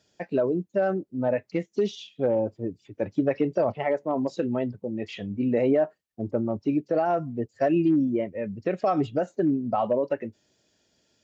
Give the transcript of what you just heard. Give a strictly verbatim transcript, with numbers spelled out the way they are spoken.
لو انت ما ركزتش في, في, في تركيزك انت، وفي حاجه اسمها ماسل مايند كونكشن، دي اللي هي انت لما بتيجي بتلعب بتخلي يعني بترفع مش بس بعضلاتك انت،